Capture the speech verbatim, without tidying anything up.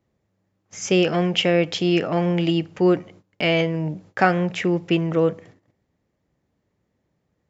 Seh Ong Charity, Ong Li Phut and Kang Choo Bin Road